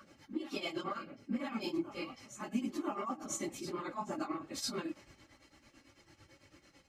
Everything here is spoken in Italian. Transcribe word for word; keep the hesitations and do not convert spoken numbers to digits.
Mi chiedo, ma veramente, addirittura ho provato a sentire una cosa da una persona